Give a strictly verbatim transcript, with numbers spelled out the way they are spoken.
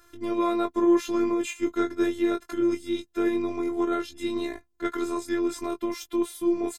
Поняла она прошлой ночью, когда я открыл ей тайну моего рождения, как разозлилась на то, что Сумов